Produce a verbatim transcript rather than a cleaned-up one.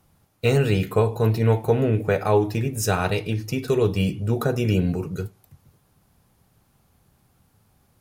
Enrico continuò comunque a utilizzare il titolo di duca di Limburg.